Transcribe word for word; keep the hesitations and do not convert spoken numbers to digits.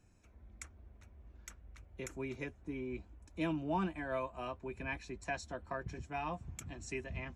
If we hit the M one arrow up, we can actually test our cartridge valve and see the amp